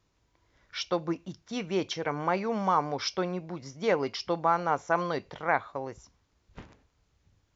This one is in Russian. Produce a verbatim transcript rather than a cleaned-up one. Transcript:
Чтобы идти вечером мою маму что-нибудь сделать, чтобы она со мной трахалась.